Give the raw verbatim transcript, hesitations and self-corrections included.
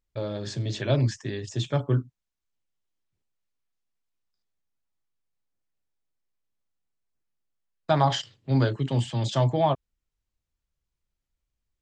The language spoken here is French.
euh, ce métier-là, donc c'était c'était super cool. Ça marche. Bon, bah écoute, on se on se tient au courant.